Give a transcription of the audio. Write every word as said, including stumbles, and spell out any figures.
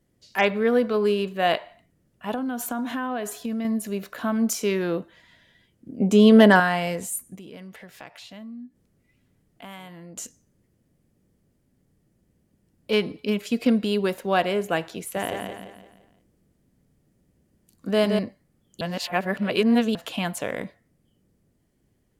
I really believe that, I don't know, somehow as humans, we've come to demonize the imperfection. And it, if you can be with what is, like you said, then in the cancer,